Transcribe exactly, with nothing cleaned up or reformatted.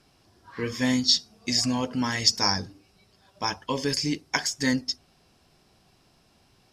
Revenge is not my style, but obviously accident